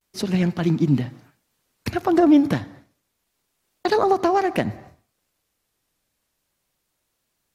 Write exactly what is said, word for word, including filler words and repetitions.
surga yang paling indah. Kenapa enggak minta? Padahal Allah tawarkan.